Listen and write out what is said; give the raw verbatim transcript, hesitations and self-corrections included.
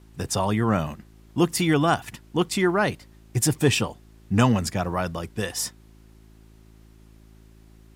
that's all your own. Look to your left. Look to your right. It's official. No one's got a ride like this.